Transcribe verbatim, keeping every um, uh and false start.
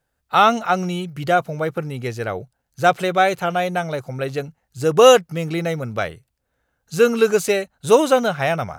आं आंनि बिदा-फंबायफोरनि गेजेराव जाफ्लेबाय थानाय नांलाय-खमलायजों जोबोद मेंग्लिनाय मोनबाय। जों लोगोसे ज' जानो हाया नामा?